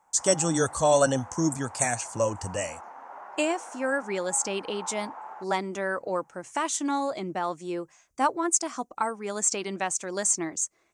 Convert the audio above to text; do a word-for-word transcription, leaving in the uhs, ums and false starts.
Schedule your call and improve your cash flow today. If you're a real estate agent, lender, or professional in Bellevue that wants to help our real estate investor listeners,